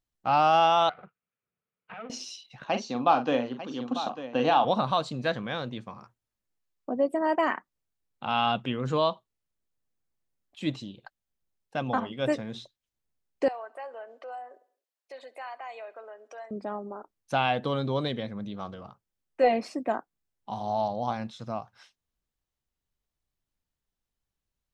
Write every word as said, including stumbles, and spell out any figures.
啊，还行还行吧，对，也不也不少。等一下，我很好奇你在什么样的地方啊？我在加拿大啊，比如说具体在某啊，一个在城市，对我在伦敦，就是加拿大有一个伦敦，你知道吗？在多伦多那边什么地方，对吧？对，是的。哦，我好像知道。